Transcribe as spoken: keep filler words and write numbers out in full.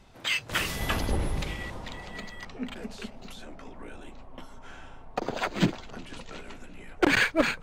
It's simple, really. I'm just better than you.